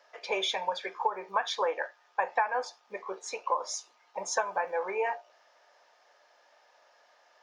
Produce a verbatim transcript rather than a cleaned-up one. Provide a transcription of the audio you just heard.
interpretation was recorded much later by Thanos Mikroutsikos and sung by Maria